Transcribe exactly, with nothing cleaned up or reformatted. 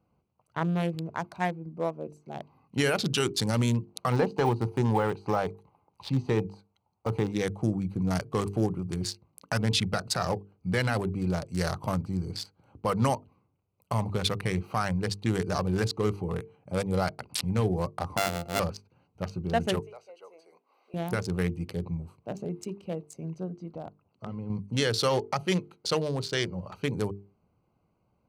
I'm not even, I can't even bother. It's like... Yeah, that's a joke thing. I mean, unless there was a thing where it's like, she said, okay, yeah, cool, we can like go forward with this, and then she backed out, then I would be like, yeah, I can't do this. But not, oh my gosh, okay, fine, let's do it. I mean, let's go for it. And then you're like, you know what, I can't trust. That's a bit that's of a joke. That's a joke thing. Yeah. That's a very dickhead move. That's a dickhead thing. Don't do that. I mean, yeah, so I think someone was saying, no, I think they were,